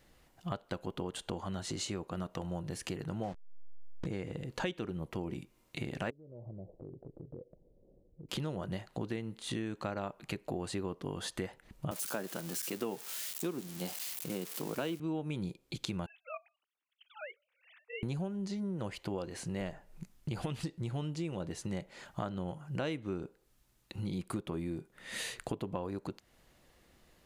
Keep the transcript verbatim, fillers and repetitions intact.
あったことをちょっとお話ししようかなと思うんですけれども、えー、タイトルの通り、えー、ライブのお話ということで、昨日はね午前中から結構お仕事をして、まあ、疲れたんですけど、夜にね、えーと、ライブを見に行きました。日本人の人はですね日本人、日本人はですねあのライブに行くという言葉をよく